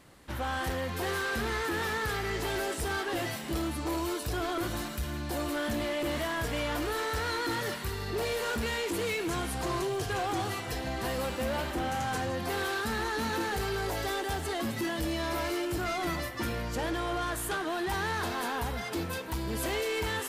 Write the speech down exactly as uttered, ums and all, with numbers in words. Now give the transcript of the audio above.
Faltar, ya no sabes tus gustos, tu manera de amar, ni lo que hicimos juntos. Algo te va a faltar, lo estarás extrañando. Ya no vas a volar, ni seguirás